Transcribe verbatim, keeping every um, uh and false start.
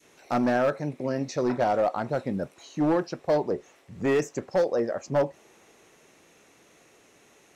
American blend chili powder. I'm talking the pure chipotle. This chipotles are smoked